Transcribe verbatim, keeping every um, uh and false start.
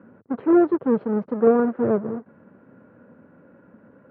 The true education is to go on forever.